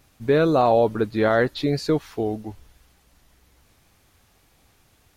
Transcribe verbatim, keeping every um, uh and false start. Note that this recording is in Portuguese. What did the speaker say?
Bela obra de arte em seu fogo.